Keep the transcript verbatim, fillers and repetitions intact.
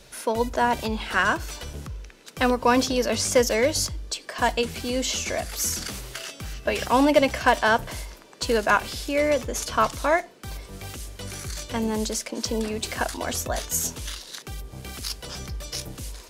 Fold that in half, and we're going to use our scissors to cut a few strips. But you're only going to cut up to about here, this top part, and then just continue to cut more slits.